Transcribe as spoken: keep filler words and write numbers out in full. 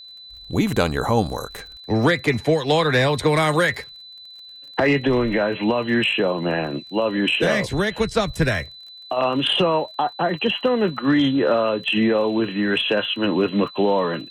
We've done your homework. Rick in Fort Lauderdale. What's going on, Rick? How you doing, guys? Love your show, man. Love your show. Thanks, Rick. What's up today? Um, so I, I just don't agree, uh, Gio, with your assessment with McLaurin.